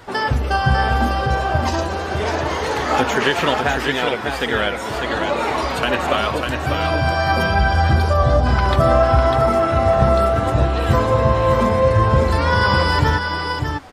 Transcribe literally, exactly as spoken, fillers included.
The traditional passing out of the cigarettes, cigarettes, China style, China style.